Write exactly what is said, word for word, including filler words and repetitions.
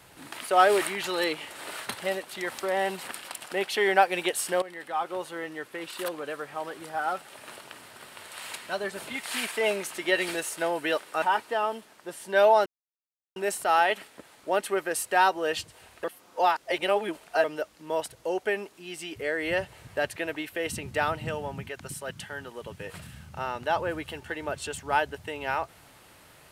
So I would usually hand it to your friend. Make sure you're not going to get snow in your goggles or in your face shield, whatever helmet you have. Now there's a few key things to getting this snowmobile. Uh, pack down the snow on this side. Once we've established, you know, we from the most open, easy area that's going to be facing downhill when we get the sled turned a little bit. Um, that way we can pretty much just ride the thing out